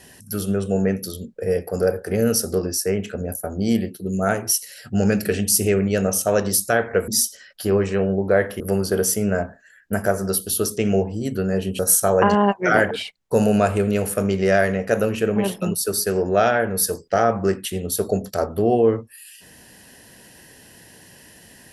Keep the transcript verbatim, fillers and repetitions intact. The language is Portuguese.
dos meus momentos é, quando eu era criança, adolescente, com a minha família e tudo mais. O momento que a gente se reunia na sala de estar, para que hoje é um lugar que, vamos dizer assim, na, na casa das pessoas tem morrido, né? A gente a sala de Ah, estar verdade. como uma reunião familiar, né? Cada um geralmente está no Uhum. seu celular, no seu tablet, no seu computador.